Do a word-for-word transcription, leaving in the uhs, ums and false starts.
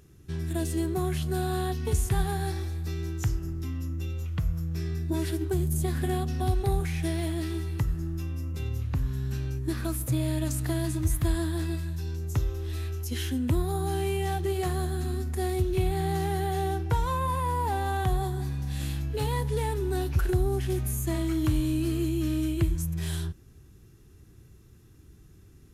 Разве можно описать? Может быть, захрап поможет на холсте рассказом стать, тишиной объято небо, медленно кружится лист.